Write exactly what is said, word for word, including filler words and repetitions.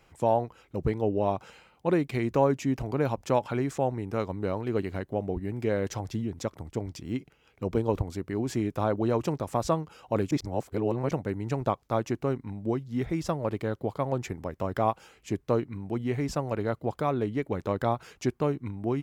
方盧比奧話：我哋期待住同佢哋合作，喺呢方面都係咁樣，呢個亦係國務院嘅創始原則同宗旨。盧比奧同時表示，但係會有衝突發生，我哋支持我嘅努力同避免衝突，但係絕對唔會以犧牲我哋嘅國家安全為代價，絕對唔會以犧牲我哋嘅國家利益為代價，絕對唔會